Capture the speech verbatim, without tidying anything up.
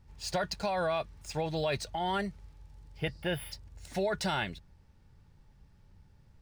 Start the car up, throw the lights on, hit this four times.